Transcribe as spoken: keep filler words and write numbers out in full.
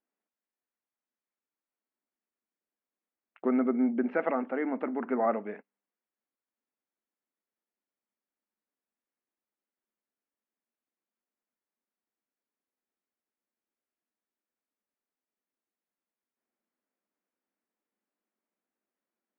كنا بن- بنسافر عن طريق مطار برج العرب يعني.